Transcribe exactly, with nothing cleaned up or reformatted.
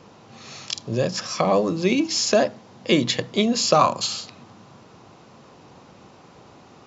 That's how they say it in South.